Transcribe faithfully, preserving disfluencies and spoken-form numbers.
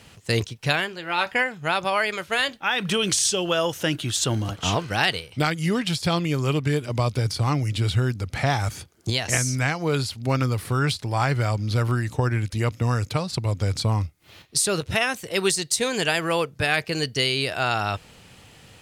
Thank you kindly, Rocker. Rob, how are you, my friend? I'm doing so well. Thank you so much. All righty. Now, you were just telling me a little bit about that song we just heard, The Path. Yes. And that was one of the first live albums ever recorded at the Up North. Tell us about that song. So The Path, it was a tune that I wrote back in the day. Uh,